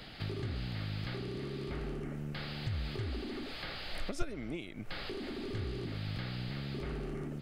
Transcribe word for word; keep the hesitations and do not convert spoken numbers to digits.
What does that even mean?